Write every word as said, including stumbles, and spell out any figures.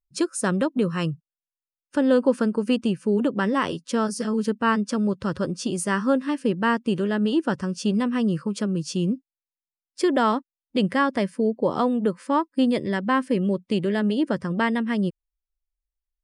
chức giám đốc điều hành. Phần lớn cổ phần của vị tỷ phú được bán lại cho Yahoo Japan trong một thỏa thuận trị giá hơn hai phẩy ba tỷ đô la Mỹ vào tháng chín năm hai nghìn không trăm mười chín. Trước đó, đỉnh cao tài phú của ông được Forbes ghi nhận là ba phẩy một tỷ đô la Mỹ vào tháng ba năm hai nghìn không trăm mười chín.